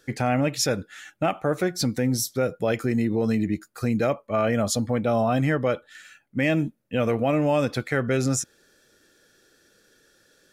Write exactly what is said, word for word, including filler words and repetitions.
time. Like you said, not perfect. Some things that likely need will need to be cleaned up, uh, you know, at some point down the line here. But man, you know, they're one and one. They took care of business.